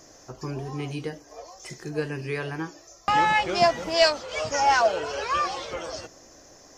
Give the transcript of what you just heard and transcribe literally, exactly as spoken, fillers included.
أقوم بالنديدة تكجل الريال لنا.